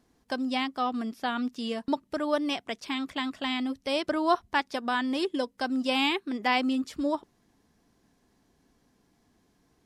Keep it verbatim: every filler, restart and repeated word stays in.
កំយ៉ាក៏មិនសមជាមុខព្រួនអ្នកប្រឆាំងខ្លាំងក្លានោះទេព្រោះបច្ចុប្បន្ននេះលោកកំយ៉ាមិនដែលមានឈ្មោះ